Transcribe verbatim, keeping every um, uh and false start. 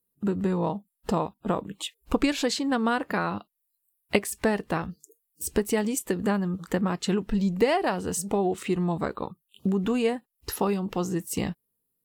by było to robić. Po pierwsze, silna marka eksperta, specjalisty w danym temacie lub lidera zespołu firmowego buduje Twoją pozycję